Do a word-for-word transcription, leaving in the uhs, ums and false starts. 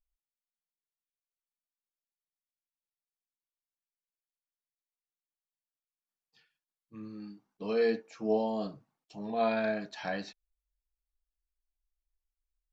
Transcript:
음, 너의 조언 정말 잘